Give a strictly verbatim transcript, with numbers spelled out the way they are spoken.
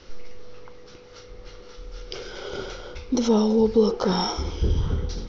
два облака